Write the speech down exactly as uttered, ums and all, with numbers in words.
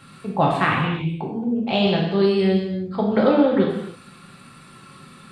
Quả phải thì cũng e là tôi ờ, không đỡ được.